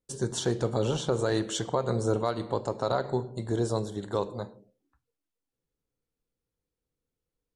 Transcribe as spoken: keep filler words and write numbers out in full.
"Wszyscy trzej towarzysze za jej przykładem zerwali po tataraku i gryząc wilgotne."